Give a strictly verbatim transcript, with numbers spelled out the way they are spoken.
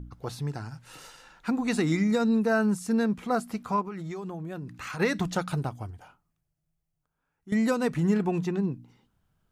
바꿨습니다. 한국에서 일 년간 쓰는 플라스틱 컵을 이어놓으면 달에 도착한다고 합니다. 일 년의 비닐봉지는